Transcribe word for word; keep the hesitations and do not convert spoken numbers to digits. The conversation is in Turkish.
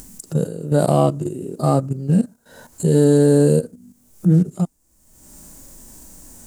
ve, ve abi, abimle. Ee,